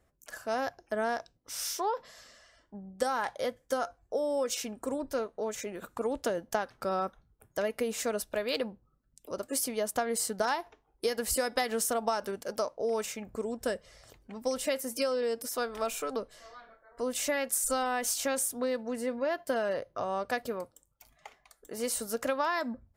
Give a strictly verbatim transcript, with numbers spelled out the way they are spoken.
Хорошо. Да, это очень круто, очень круто. Так, давай-ка еще раз проверим. Вот, допустим, я ставлю сюда, и это все опять же срабатывает. Это очень круто. Мы, получается, сделали эту с вами машину. Получается, сейчас мы будем это... Э, как его? Здесь вот закрываем.